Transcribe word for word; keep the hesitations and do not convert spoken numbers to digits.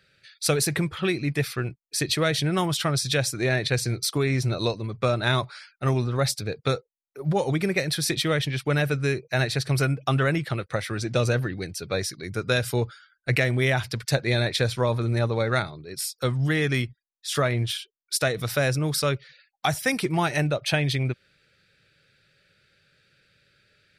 So it's a completely different situation. And I was trying to suggest that the N H S isn't squeezed and that a lot of them are burnt out and all of the rest of it. But what, are we going to get into a situation just whenever the N H S comes in, under any kind of pressure, as it does every winter, basically, that therefore, again, we have to protect the N H S rather than the other way around? It's a really strange state of affairs. And also, I think it might end up changing the